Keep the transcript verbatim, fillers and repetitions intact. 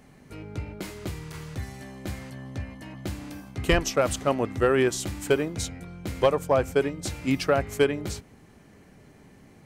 Cam straps come with various fittings, butterfly fittings, E-track fittings.